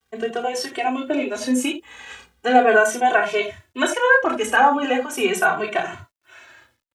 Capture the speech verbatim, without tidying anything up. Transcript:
y todo eso, que era muy peligroso en sí, de la verdad sí me rajé. Más que nada porque estaba muy lejos y estaba muy caro.